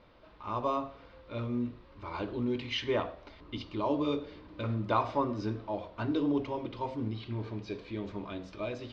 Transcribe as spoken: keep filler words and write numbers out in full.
aber ähm, war halt unnötig schwer. Ich glaube, ähm, davon sind auch andere Motoren betroffen, nicht nur vom Z vier und vom eins dreißig.